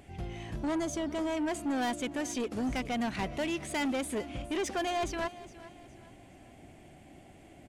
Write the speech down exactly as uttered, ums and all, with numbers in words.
お話を伺いますのは瀬戸市文化課の服部育さんです。よろしくお願いします。